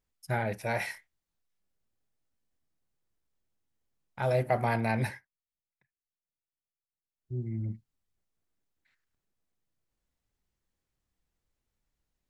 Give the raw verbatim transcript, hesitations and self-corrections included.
ใช่ใช่อะไรประมาณนั้นอืม